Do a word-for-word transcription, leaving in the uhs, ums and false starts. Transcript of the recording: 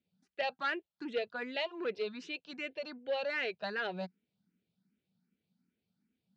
तेंपान तुजे कडल्यान म्हजे विशीं कितें तरी बरें आयकलां हांवें.